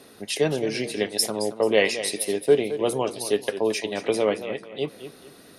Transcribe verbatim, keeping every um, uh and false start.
членам и жителям несамоуправляющихся территорий возможности для получения образования и